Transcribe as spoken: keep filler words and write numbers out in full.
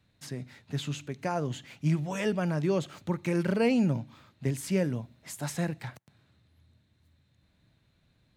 de sus pecados y vuelvan a Dios, porque el reino del cielo está cerca.